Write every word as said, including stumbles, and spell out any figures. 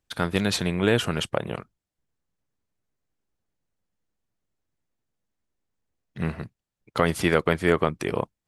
¿Las canciones en inglés o en español? Ujú. Coincido, coincido contigo.